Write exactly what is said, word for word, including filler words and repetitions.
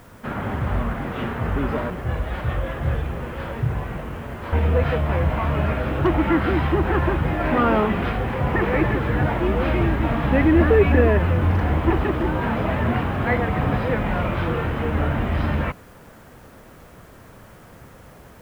These are. Smile. They're gonna like that. I gotta get the ship out.